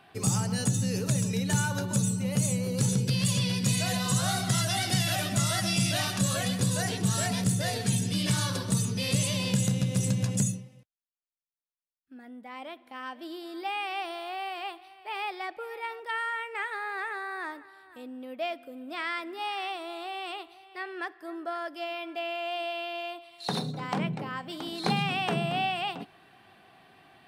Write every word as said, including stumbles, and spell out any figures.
മന്ദാരക്കാവിലെ വേലപുരം കാണാൻ എന്നുടെ കുഞ്ഞാഞ്ഞേ നമ്മക്കും പോകേണ്ടേ. മന്ദാരക്കാവിലെ